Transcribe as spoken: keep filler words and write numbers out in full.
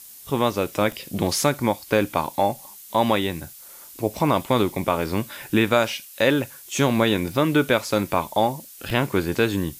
quatre-vingts attaques, dont cinq mortelles par an, en moyenne. Pour prendre un point de comparaison, les vaches, elles, tuent en moyenne vingt-deux personnes par an, rien qu'aux États-Unis.